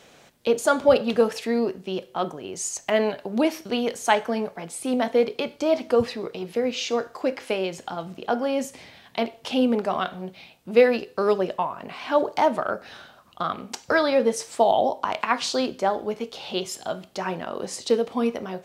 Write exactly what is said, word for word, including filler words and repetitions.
At some point you go through the uglies, and with the cycling Red Sea method, it did go through a very short, quick phase of the uglies, and it came and gone very early on. However, um, earlier this fall, I actually dealt with a case of dinos, to the point that my